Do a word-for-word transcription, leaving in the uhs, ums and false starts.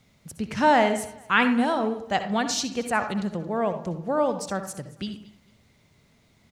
It's because I know that once she gets out into the world, the world starts to beat